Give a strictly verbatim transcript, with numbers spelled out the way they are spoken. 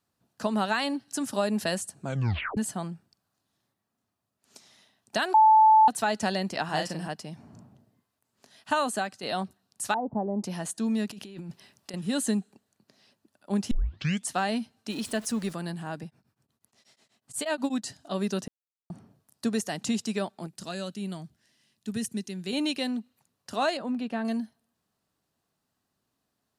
Komm herein zum Freudenfest des Herrn. Dann zwei Talente erhalten hatte. Herr, sagte er, zwei Talente hast du mir gegeben, denn hier sind und hier die zwei, die ich dazu gewonnen habe. Sehr gut, erwiderte er. Du bist ein tüchtiger und treuer Diener. Du bist mit dem wenigen treu umgegangen.